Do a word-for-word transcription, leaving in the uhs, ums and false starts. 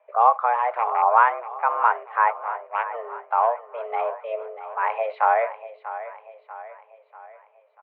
如果佢喺銅鑼灣金文泰揾唔到便利店買汽水